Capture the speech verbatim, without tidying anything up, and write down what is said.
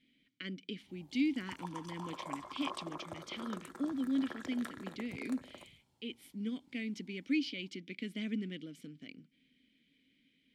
And if we do that, and when then we're trying to pitch and we're trying to tell them about all the wonderful things that we do, it's not going to be appreciated because they're in the middle of something.